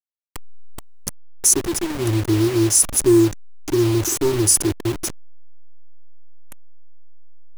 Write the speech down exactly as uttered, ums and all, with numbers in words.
Second thing I'm going to do is to put on a formal statement.